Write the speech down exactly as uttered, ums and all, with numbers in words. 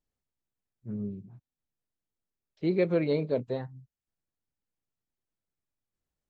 हम्म। ठीक है, फिर यही करते हैं।